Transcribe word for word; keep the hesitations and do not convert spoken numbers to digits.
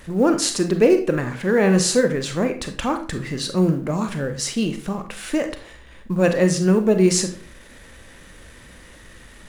wants to debate the matter and assert his right to talk to his own daughter as he thought fit. But as nobody s-